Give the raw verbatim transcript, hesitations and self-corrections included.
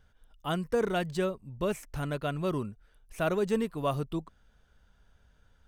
आंतरराज्य बस स्थानकांवरून सार्वजनिक वाहतूक